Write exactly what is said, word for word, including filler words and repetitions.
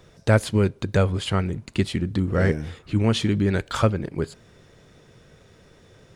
That's what the devil is trying to get you to do, right? Yeah. He wants you to be in a covenant with